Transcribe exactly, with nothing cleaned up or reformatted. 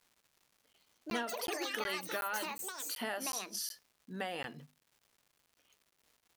Now, typically, God tests man.